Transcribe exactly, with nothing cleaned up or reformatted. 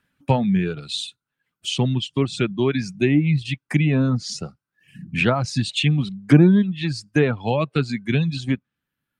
Palmeiras. Somos torcedores desde criança. Já assistimos grandes derrotas e grandes vitórias